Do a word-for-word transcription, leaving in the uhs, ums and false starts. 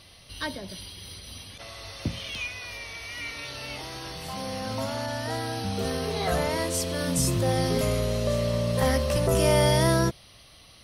आजा आजा।